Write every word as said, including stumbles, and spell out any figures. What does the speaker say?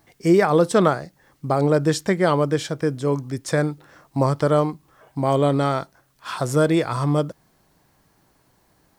এই আলোচনায় বাংলাদেশ থেকে আমাদের সাথে যোগ দিচ্ছেন মহতারাম মাওলানা হাজারি আহমদ